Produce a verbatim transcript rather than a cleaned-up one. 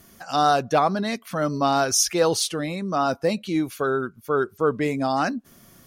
Uh, Dominic from uh, Scale Stream, uh, thank you for, for, for being on.